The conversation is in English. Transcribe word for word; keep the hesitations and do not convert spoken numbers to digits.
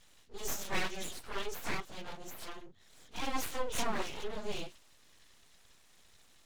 Missus Rogers was crying softly by this time, and with some joy and relief.